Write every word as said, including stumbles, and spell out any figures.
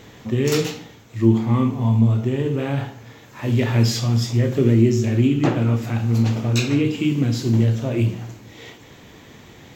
روحم آماده و یه حساسیت و یه ضریبی برای فهم مطالبه. یکی مسئولیت ها اینه.